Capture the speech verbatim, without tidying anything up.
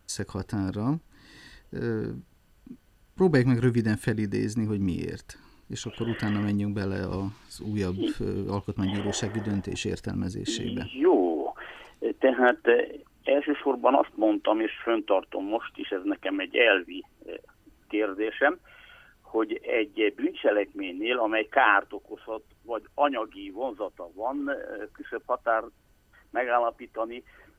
szeghatára. Próbáljuk meg röviden felidézni, hogy miért. És akkor utána menjünk bele az újabb alkotmánybírósági döntés értelmezésébe. Jó, tehát elsősorban azt mondtam, és fenntartom most is, ez nekem egy elvi kérdésem, hogy egy bűncselekménynél, amely kárt okozhat, vagy anyagi vonzata van, küszöbb határ megállapítani,